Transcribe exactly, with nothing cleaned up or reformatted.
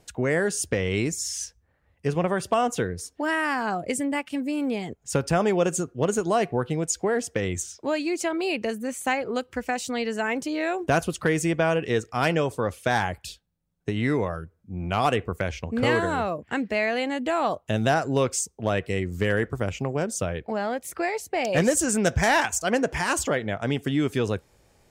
Squarespace is one of our sponsors. Wow, isn't that convenient? So tell me, what is it, what is it like working with Squarespace? Well, you tell me. Does this site look professionally designed to you? That's what's crazy about it is I know for a fact that you are not a professional coder. No, I'm barely an adult. And that looks like a very professional website. Well, it's Squarespace. And this is in the past. I'm in the past right now. I mean, for you, it feels like